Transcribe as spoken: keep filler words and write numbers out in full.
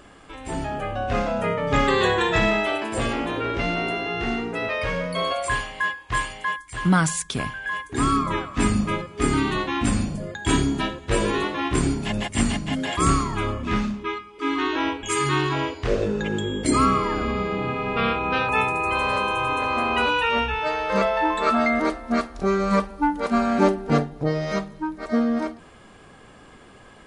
Maschie.